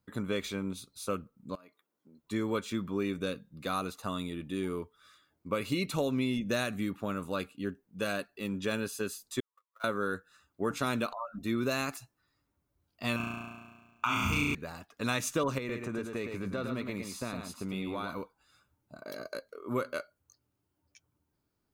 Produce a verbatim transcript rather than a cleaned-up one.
convictions. So like, do what you believe that God is telling you to do. But he told me that viewpoint of like, you're that in Genesis two, whatever, we're trying to undo that. And I hate that. And I still hate it to this day because it doesn't make any sense to me. Why? Uh, what, uh,